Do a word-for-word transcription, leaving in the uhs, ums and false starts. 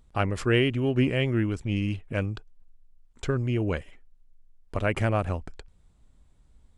I'm afraid you will be angry with me and turn me away, but I cannot help it.